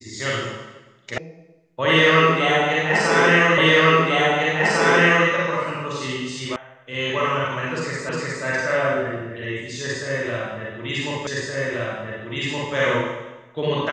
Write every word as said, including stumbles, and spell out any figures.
decisión. Oye, Ron, ya queremos saber, oye, Ron, ya queremos saber ahorita, por ejemplo, si, si va, eh, bueno, me comentas que está, que está esta, el, el edificio este de la, del turismo, este de la, del turismo, pero como tal,